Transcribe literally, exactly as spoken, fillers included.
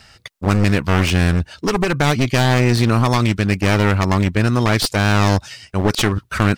one minute version, a little bit about you guys, you know, how long you've been together, how long you've been in the lifestyle, and what's your current